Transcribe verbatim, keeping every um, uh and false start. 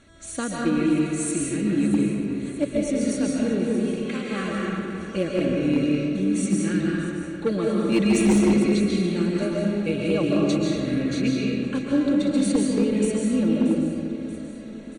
Saber ser amigo. É preciso saber ouvir e calar. É aprender e ensinar com a firme certeza de que nada é realmente grande a ponto de dissolver essa união.